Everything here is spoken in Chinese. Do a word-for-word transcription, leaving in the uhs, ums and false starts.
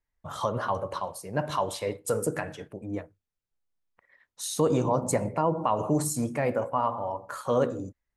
很好的跑鞋，那跑起来真是感觉不一样。所以哦，讲到保护膝盖的话哦，可以